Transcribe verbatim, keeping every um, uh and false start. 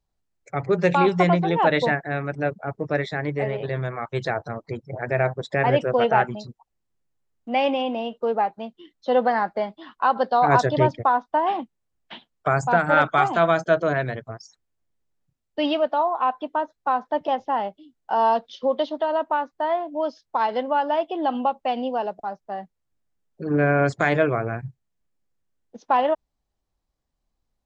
आपको तकलीफ पास्ता देने के लिए पसंद है आपको? परेशान अ, मतलब आपको परेशानी देने के अरे, लिए मैं माफी चाहता हूँ, ठीक है? अगर आप कुछ कर रहे अरे हो तो कोई बता बात नहीं। दीजिए। नहीं नहीं नहीं, कोई बात नहीं। चलो बनाते हैं। आप बताओ, अच्छा आपके पास ठीक है। पास्ता है? पास्ता, पास्ता हाँ रखा है? पास्ता वास्ता तो है मेरे पास। तो ये बताओ, आपके पास पास्ता कैसा है? आ, छोटे छोटे वाला पास्ता है, वो स्पाइरल वाला है कि लंबा पैनी वाला पास्ता है? स्पाइरल वाला है। स्पाइरल।